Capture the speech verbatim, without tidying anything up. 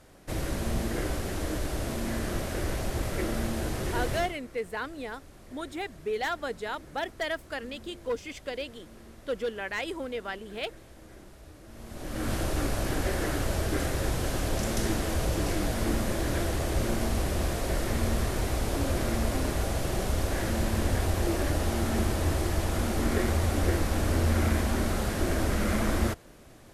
اگر انتظامیہ مجھے بلا وجہ برطرف کرنے کی کوشش کرے گی تو جو لڑائی ہونے والی ہے